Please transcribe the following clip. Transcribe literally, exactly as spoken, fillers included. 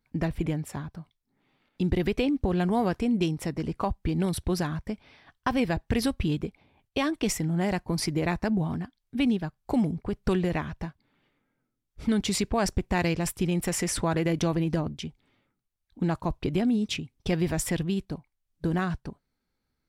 dal fidanzato. In breve tempo la nuova tendenza delle coppie non sposate aveva preso piede e anche se non era considerata buona, veniva comunque tollerata. Non ci si può aspettare l'astinenza sessuale dai giovani d'oggi. Una coppia di amici che aveva servito, donato,